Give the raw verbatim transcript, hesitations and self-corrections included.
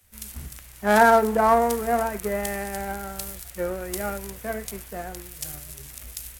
Down, down will I get to a young Turkish town.